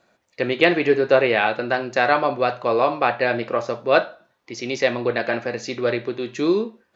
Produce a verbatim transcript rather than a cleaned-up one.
Demikian video tutorial tentang cara membuat kolom pada Microsoft Word. Di sini saya menggunakan versi dua ribu tujuh.